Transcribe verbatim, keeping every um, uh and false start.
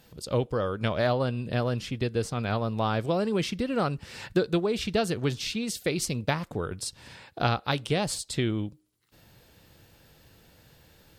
it was Oprah or no, Ellen, Ellen, she did this on Ellen Live. Well, anyway, she did it on, the, the way she does it was she's facing backwards, uh, I guess to